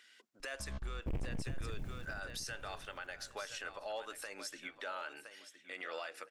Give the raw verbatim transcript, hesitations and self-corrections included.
That's a good. That's a good uh, send off to my next question. Of all the things that you've done in your life